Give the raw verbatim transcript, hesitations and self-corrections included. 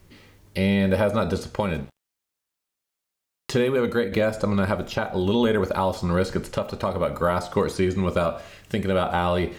and it has not disappointed. Today we have a great guest. I'm going to have a chat a little later with Allison Risk. It's tough to talk about grass court season without thinking about Allie.